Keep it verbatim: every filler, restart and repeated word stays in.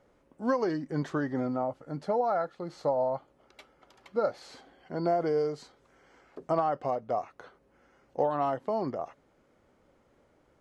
really intriguing enough until I actually saw this, and that is an iPod dock or an iPhone dock.